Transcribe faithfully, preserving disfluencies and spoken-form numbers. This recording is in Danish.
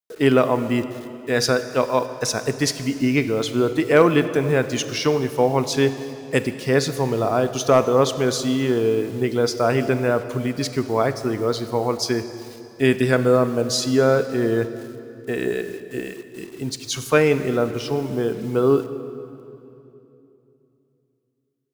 eller om vi, altså, og, og, altså, at det skal vi ikke gøre osv. Det er jo lidt den her diskussion i forhold til, at det kasseform eller ej. Du startede også med at sige, Niklas, der er helt den her politiske korrekthed, ikke også, i forhold til øh, det her med, om man siger øh, øh, en skizofren eller en person med, med